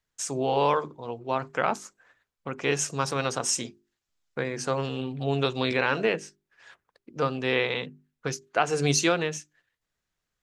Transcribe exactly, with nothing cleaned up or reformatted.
Sword o Warcraft, porque es más o menos así. Pues son mundos muy grandes donde pues haces misiones